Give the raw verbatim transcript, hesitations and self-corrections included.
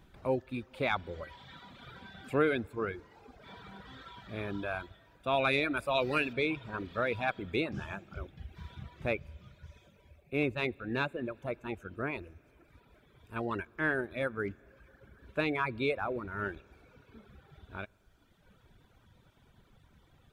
Okie cowboy, through and through. And uh, that's all I am. That's all I wanted to be. I'm very happy being that. I don't take anything for nothing. Don't take things for granted. I want to earn everything I get. I want to earn it.